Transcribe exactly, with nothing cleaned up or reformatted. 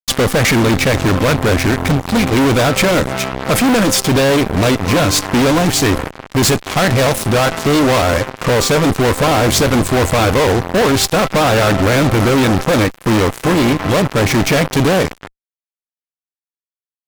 professionally check your blood pressure completely without charge. A few minutes today might just be a lifesaver. Visit heart health dot k y, call seven four five, seven four five zero, or stop by our Grand Pavilion Clinic for your free blood pressure check today.